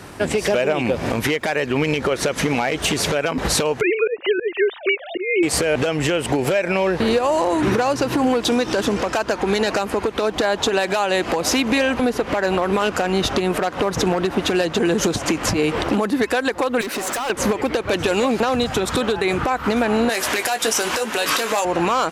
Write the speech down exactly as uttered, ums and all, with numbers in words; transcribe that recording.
În fiecare sperăm, duminică. În fiecare duminică o să fim aici și sperăm să oprim, să dăm jos guvernul. Eu vreau să fiu mulțumită și împăcată cu mine că am făcut tot ceea ce legal e posibil. Mi se pare normal ca niște infractori să modifice legile justiției. Modificările codului fiscal făcute pe genunchi, n-au niciun studiu de impact, nimeni nu ne-a explicat ce se întâmplă, ce va urma.